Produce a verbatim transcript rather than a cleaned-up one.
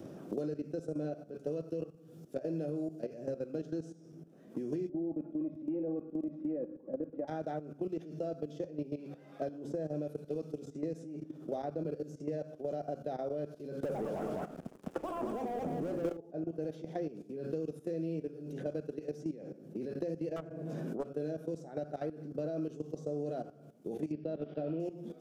والذي اتسم بالتوتر، فإنه أي هذا المجلس يهيب بالتونسيين والتونسيات الابتعاد عن كل خطاب من شأنه المساهمة في التوتر السياسي وعدم الانسياق وراء الدعوات إلى التفرقة. يدعو المترشحين إلى الدور الثاني للانتخابات الرئاسية إلى التهدئة والتنافس على قاعدة البرامج والتصورات وفي إطار القانون